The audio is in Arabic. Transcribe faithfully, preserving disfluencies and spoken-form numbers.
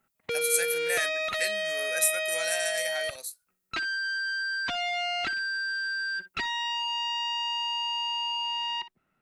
خمسة وتسعين في المية من الفيلم مبقاش فاكره ولا اي حاجه اصلا.